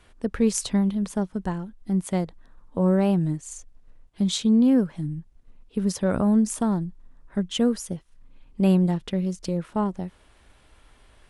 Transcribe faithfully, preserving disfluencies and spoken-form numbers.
The priest turned himself about and said, Oremus. And she knew him. He was her own son, her Joseph, named after his dear father.